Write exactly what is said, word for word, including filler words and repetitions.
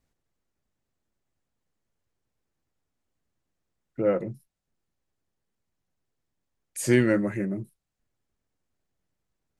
Claro. Sí, me imagino.